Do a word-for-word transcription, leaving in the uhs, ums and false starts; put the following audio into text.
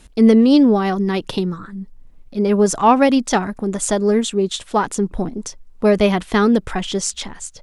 In the meanwhile, night came on, and it was already dark when the settlers reached Flotsam Point, where they had found the precious chest.